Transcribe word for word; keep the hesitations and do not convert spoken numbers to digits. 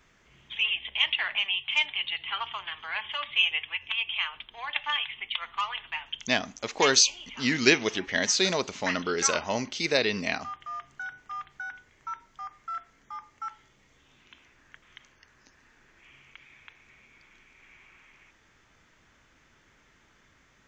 Please enter any ten-digit telephone number associated with the account or device that you are calling about. Now, of course, you live with your parents, so you know what the phone number is at home. Key that in now.